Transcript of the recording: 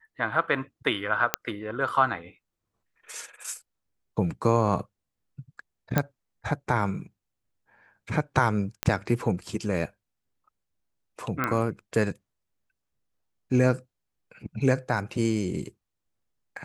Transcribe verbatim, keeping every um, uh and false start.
อย่างถ้าเป็นตีล่ะครับตีจะเลือกข้อไหนผมก็ถ้าถ้าตามถ้าตามจากที่ผมคิดเลยอะผมอืมก็จะเลือกเลือกตามที่